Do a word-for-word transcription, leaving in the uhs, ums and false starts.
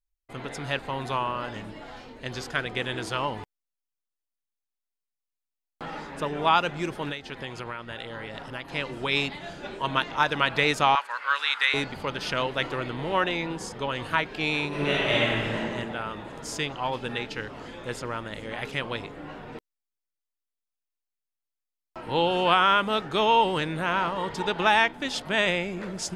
And put some headphones on and, and just kind of get in the zone. There's a lot of beautiful nature things around that area, and I can't wait on my either my days off or early day before the show, like during the mornings, going hiking and, and um, seeing all of the nature that's around that area. I can't wait. Oh, I'm a-going out to the Blackfish Banks.